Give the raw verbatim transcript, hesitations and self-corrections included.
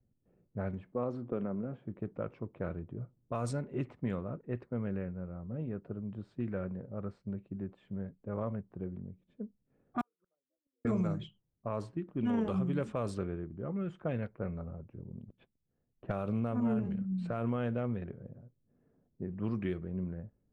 Yani bazı dönemler şirketler çok kâr ediyor. Bazen etmiyorlar. Etmemelerine rağmen yatırımcısıyla hani arasındaki iletişimi devam ettirebilmek için günden Diyorlar. az değil, günde o daha bile Hmm. fazla verebiliyor ama öz kaynaklarından harcıyor bunun için. Karından vermiyor. Hmm. Sermayeden veriyor yani. E, dur diyor benimle.